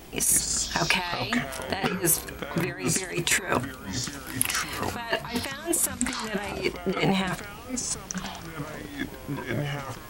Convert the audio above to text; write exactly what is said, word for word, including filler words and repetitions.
Okay? okay? That is very, very true. But I found something that I didn't have.